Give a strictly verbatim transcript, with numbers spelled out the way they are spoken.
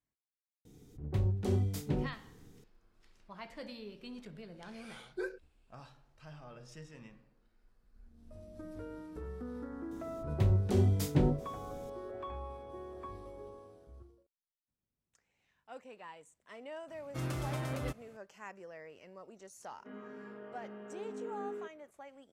你看，我还特地给你准备了凉牛奶。啊，太好了，谢谢您。Okay, guys, I know there was quite a bit of new vocabulary in what we just saw, but did you all find it slightly